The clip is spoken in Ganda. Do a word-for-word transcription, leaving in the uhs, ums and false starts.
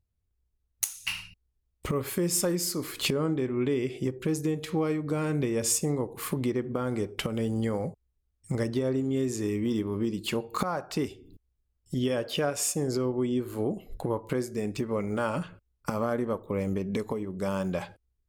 Profesa Yusuf Kironde-Lule ye Pulezidenti wa Uganda eyasinga okufugira ebbanga ettono ennyo nga gyali myezi ebiri bubiri kyokka ate yakyasinza obuyivu ku bapulezidenti bonna abaali bakulembeddeko Uganda.